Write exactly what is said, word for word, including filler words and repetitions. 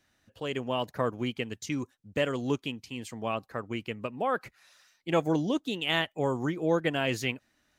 played in Wild Card Weekend, the two better looking teams from Wild Card Weekend. But Mark, you know, if we're looking at or reorganizing